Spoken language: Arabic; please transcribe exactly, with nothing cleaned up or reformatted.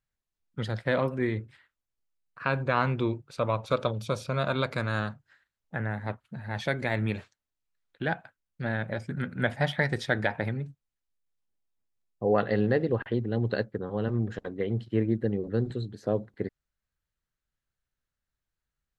مش هتلاقي قصدي حد عنده سبعتاشر تمنتاشر سنة قال لك أنا أنا هت- هشجع الميلان. لا، ما ما فيهاش حاجة تتشجع، فاهمني؟ هو النادي الوحيد اللي انا متاكد ان هو لم مشجعين كتير جدا يوفنتوس بسبب